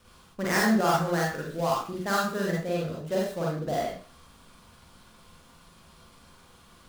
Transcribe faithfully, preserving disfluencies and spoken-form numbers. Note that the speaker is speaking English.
When Adam got home after his walk, he found Sir Nathaniel just going to bed.